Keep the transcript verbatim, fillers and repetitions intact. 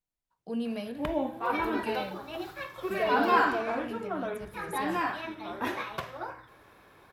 un email 어, porque mamá, realmente tengo internet, o sea,